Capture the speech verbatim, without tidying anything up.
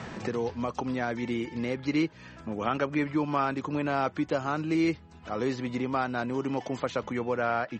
metero makumyabiri n'ebyiri. Mu buhanga bw'ibyuma ndi kumwe na Peter Handley. Aloys Bigirimana niwe urimo kumfasha kuyobora